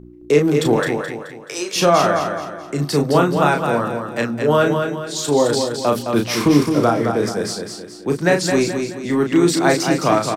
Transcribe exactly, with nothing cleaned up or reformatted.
inventory, H R into one platform and one source of the truth about your business. With NetSuite, you reduce I T costs